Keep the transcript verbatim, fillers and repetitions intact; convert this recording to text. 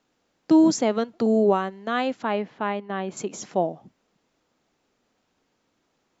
two seven two one nine five five nine six four